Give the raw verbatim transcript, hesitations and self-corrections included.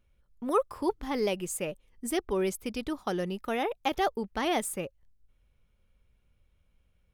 মোৰ খুব ভাল লাগিছে যে পৰিস্থিতিটো সলনি কৰাৰ এটা উপায় আছে।